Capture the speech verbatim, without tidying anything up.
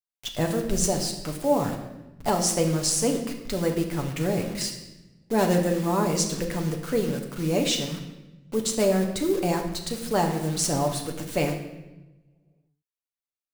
ever possessed before, else they must sink till they become dregs, rather than rise to become the cream of creation, which they are too apt to flatter themselves with the fan